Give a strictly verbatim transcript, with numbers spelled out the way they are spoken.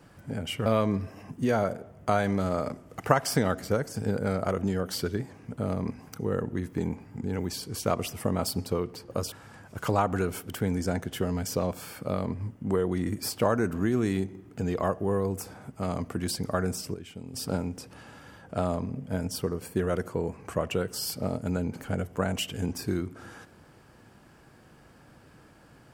Yeah, sure. Um, yeah, I'm uh, a practicing architect uh, out of New York City, um, where we've been, you know, we established the firm Asymptote as a collaborative between Lise Couture and myself, um, where we started really in the art world, um, producing art installations and um, and sort of theoretical projects, uh, and then kind of branched into